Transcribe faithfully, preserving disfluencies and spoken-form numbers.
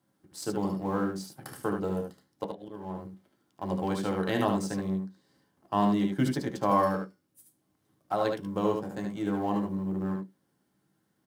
sibilant words. I prefer the, the older one on the voiceover and on the singing. On the acoustic guitar, I liked both. I think either one of them would have been